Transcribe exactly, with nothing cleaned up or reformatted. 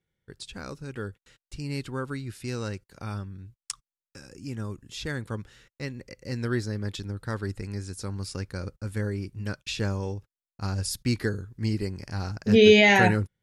it's childhood or teenage, wherever you feel like, um, uh, you know, sharing from. And and the reason I mentioned the recovery thing is it's almost like a, a very nutshell uh, speaker meeting. Uh, yeah. The,